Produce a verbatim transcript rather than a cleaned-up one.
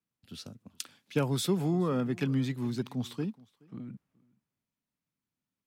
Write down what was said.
tout ça, quoi. Pierre Rousseau, vous, avec quelle musique vous vous êtes construit ?